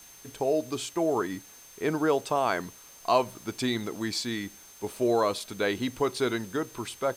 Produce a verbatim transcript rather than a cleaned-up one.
told the story in real time of the team that we see before us today. He puts it in good perspective.